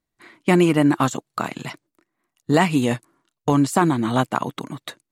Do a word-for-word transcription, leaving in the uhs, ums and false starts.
ja niiden asukkaille. Lähiö on sanana latautunut.